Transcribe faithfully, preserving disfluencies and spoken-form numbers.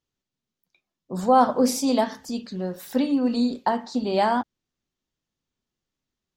Voir aussi l'article Friuli Achillea.